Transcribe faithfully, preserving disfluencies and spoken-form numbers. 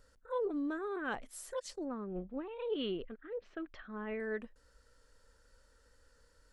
Oh, Ma, it's such a long way, and I'm so tired.